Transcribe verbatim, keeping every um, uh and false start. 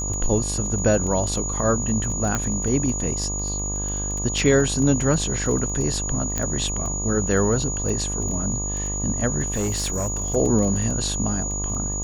The posts of the bed were also carved into laughing baby faces. The chairs in the dresser showed a face upon every spot where there was a place for one, and every face throughout the whole room had a smile upon it.